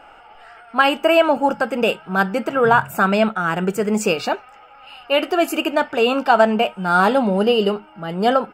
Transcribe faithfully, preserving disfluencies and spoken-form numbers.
മൈത്രേയ മുഹൂർത്തത്തിന്റെ മധ്യത്തിലുള്ള സമയം ആരംഭിച്ചതിന് ശേഷം എടുത്തു വെച്ചിരിക്കുന്ന പ്ലെയിൻ കവറിന്റെ നാലു മൂലയിലും മഞ്ഞളും